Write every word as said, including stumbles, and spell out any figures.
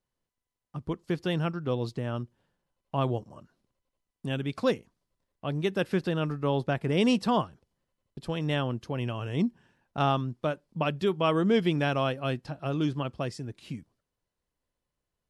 I put fifteen hundred dollars down. I want one. Now, to be clear, I can get that fifteen hundred dollars back at any time between now and twenty nineteen. Um, but by do, by removing that, I, I, t- I lose my place in the queue.